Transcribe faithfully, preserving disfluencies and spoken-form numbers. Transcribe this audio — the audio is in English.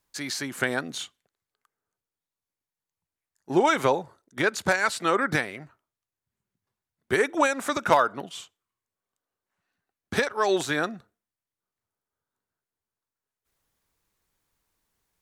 S E C fans. Louisville gets past Notre Dame. Big win for the Cardinals. Pitt rolls in.